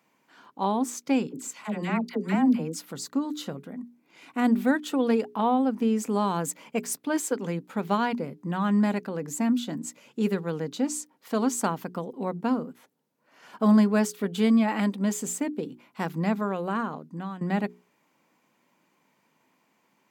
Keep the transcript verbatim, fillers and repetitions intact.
All states had enacted mandates for school children, and virtually all of these laws explicitly provided non-medical exemptions, either religious, philosophical, or both. Only West Virginia and Mississippi have never allowed non-medical